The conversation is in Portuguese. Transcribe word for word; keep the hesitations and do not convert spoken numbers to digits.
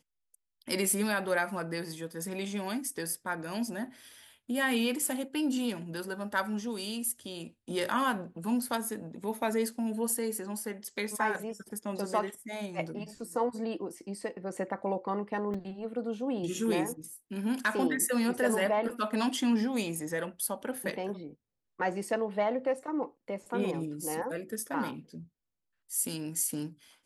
Eles iam e adoravam a deuses de outras religiões, deuses pagãos, né? E aí eles se arrependiam. Deus levantava um juiz que ia, ah, vamos fazer, vou fazer isso com vocês, vocês vão ser Mas dispersados, isso, vocês estão deixa eu só, é, desobedecendo. isso são os livros, isso é- você está colocando que é no livro dos De juízes, né? juízes. Uhum. Sim, Aconteceu em isso é outras no épocas, Velho, só que não tinham juízes, eram só profetas. entendi. Mas isso é no Velho Testamo- Testamento, Isso, né? Velho Tá. Testamento. Sim, sim.